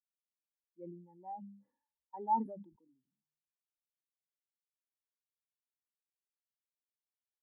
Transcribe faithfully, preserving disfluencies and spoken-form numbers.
Y al inhalar, alarga tu columna.